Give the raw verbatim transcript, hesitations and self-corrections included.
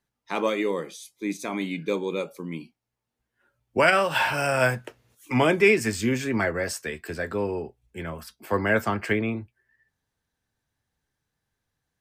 How about yours? Please tell me you doubled up for me. Well, uh, Mondays is usually my rest day because I go, you know, for marathon training.